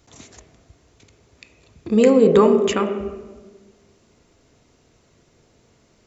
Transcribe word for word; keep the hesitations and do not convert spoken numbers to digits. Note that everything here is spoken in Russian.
милый дом че